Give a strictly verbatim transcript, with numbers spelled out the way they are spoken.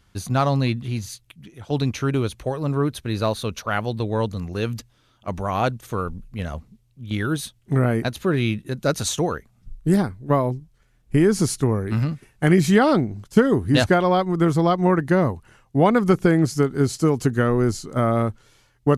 It's not only he's holding true to his Portland roots, but he's also traveled the world and lived abroad for, you know, years. Right. That's pretty, that's a story. Yeah. Well, he is a story. Mm-hmm. And he's young, too. He's yeah. got a lot, there's a lot more to go. One of the things that is still to go is uh, what